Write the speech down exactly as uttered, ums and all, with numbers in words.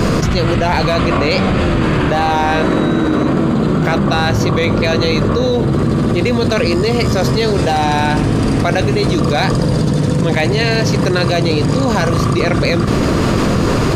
udah agak gede, dan kata si bengkelnya itu jadi motor ini exhaustnya udah pada gede juga, makanya si tenaganya itu harus di R P M